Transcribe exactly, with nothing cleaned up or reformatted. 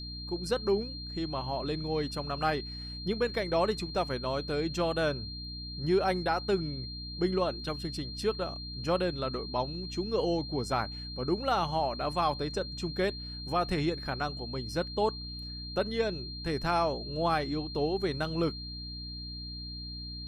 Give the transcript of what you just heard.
cũng rất đúng khi mà họ lên ngôi trong năm nay. Nhưng bên cạnh đó thì chúng ta phải nói tới Jordan. Như anh đã từng bình luận trong chương trình trước đó, Jordan là đội bóng trúng ngựa ô của giải, và đúng là họ đã vào tới trận chung kết và thể hiện khả năng của mình rất tốt. Tất nhiên, thể thao ngoài yếu tố về năng lực